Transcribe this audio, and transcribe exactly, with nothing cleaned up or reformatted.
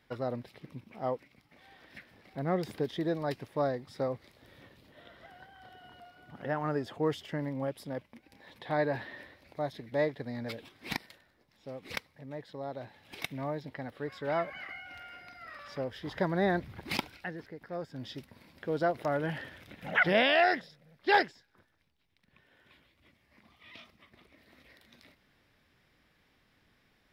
at them to keep them out. I noticed that she didn't like the flag, so I got one of these horse training whips and I tied a plastic bag to the end of it. So it makes a lot of noise and kind of freaks her out. So if she's coming in, I just get close and she goes out farther. Jigs! Jigs!